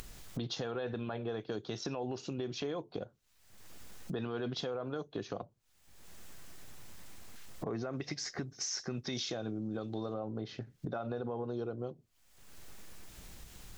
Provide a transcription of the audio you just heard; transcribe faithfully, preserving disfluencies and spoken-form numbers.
bir çevre edinmen gerekiyor. Kesin olursun diye bir şey yok ya. Benim öyle bir çevremde yok ya şu an. O yüzden bir tık sıkıntı, sıkıntı iş yani bir milyon dolar alma işi. Bir de anneni babanı göremiyorum.